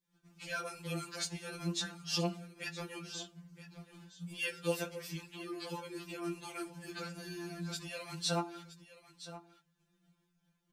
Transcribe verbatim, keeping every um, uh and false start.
que abandonan Castilla-La Mancha son españoles y el doce por ciento de los jóvenes que abandonan Castilla-La Mancha